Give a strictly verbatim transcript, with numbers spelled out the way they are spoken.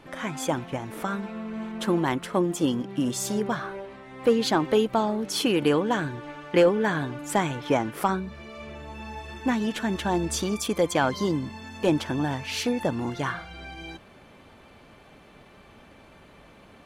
看向远方，充满憧憬与希望。背上背包去流浪，流浪在远方。那一串串崎岖的脚印变成了诗的模样。